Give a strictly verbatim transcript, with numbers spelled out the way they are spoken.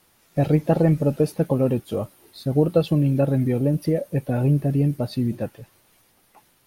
Herritarren protesta koloretsuak, segurtasun indarren biolentzia eta agintarien pasibitatea.